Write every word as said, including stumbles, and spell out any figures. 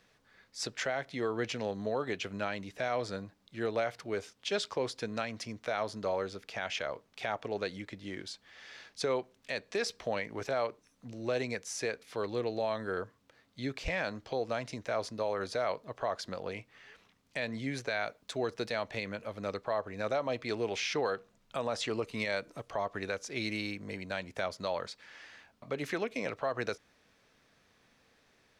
Subtract your original mortgage of ninety thousand dollars, you're left with just close to nineteen thousand dollars of cash out, capital that you could use. So at this point, without letting it sit for a little longer, you can pull nineteen thousand dollars out approximately and use that towards the down payment of another property. Now that might be a little short unless you're looking at a property that's eighty thousand dollars, maybe ninety thousand dollars. But if you're looking at a property that's